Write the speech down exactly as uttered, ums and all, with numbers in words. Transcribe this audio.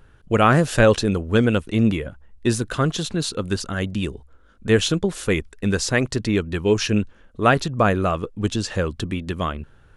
What I have felt in the women of India is the consciousness of this ideal, their simple faith in the sanctity of devotion lighted by love which is held to be divine.